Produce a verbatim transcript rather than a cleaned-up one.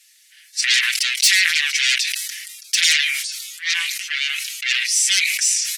So you have to do two hundred times one point three six.